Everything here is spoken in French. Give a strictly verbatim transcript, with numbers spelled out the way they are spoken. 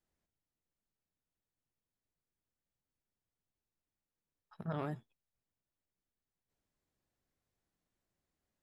Ah ouais.